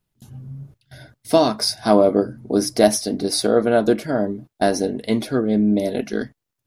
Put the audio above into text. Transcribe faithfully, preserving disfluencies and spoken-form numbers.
Fox, however, was destined to serve another term as an interim manager.